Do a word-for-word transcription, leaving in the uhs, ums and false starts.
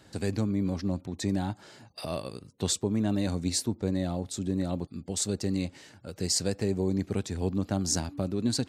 vedomí možno Putina. To spomínané jeho vystúpenie a odsúdenie alebo posvetenie tej svätej vojny proti hodnotám Západu. Od ňom sa